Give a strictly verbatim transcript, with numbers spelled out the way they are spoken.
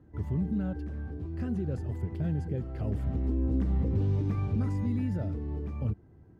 gefunden hat, kann sie das auch für kleines Geld kaufen. Mach's wie Lisa und